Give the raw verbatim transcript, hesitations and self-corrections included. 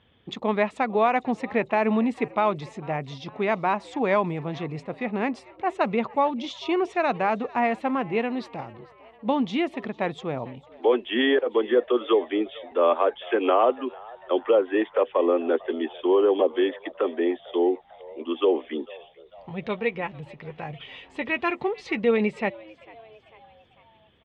A gente conversa agora com o secretário municipal de cidades de Cuiabá, Suelme Evangelista Fernandes, para saber qual destino será dado a essa madeira no estado. Bom dia, secretário Suelme. Bom dia, bom dia a todos os ouvintes da Rádio Senado. É um prazer estar falando nessa emissora, uma vez que também sou um dos ouvintes. Muito obrigada, secretário. Secretário, como se deu a iniciativa